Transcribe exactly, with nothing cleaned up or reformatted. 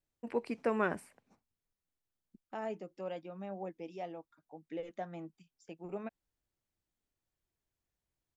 Un poquito más. Ay, doctora, yo me volvería loca completamente. Seguro me